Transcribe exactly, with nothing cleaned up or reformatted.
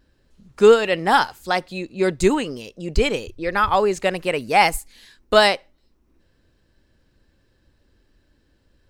good enough. Like you, you're doing it. You did it. You're not always going to get a yes, but